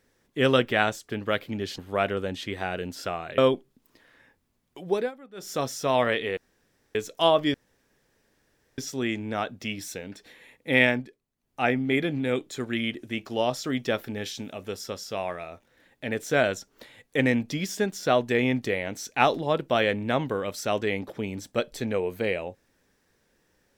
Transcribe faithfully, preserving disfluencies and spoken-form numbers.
Illa gasped in recognition rather than she had inside. So, whatever the Sasara is, is obviously not decent, and I made a note to read the glossary definition of the Sasara, and it says, an indecent Saldean dance outlawed by a number of Saldean queens, but to no avail.